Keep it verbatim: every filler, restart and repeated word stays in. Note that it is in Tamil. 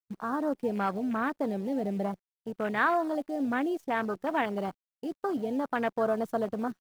ஆரோக்கியமாவும் மாத்தணும்னு விரும்புறேன். இப்போ நான் உங்களுக்கு மணி ஸ்லாம் புக்கை வழங்குறேன். இப்போ என்ன பண்ண போறோம்னு சொல்லட்டுமா?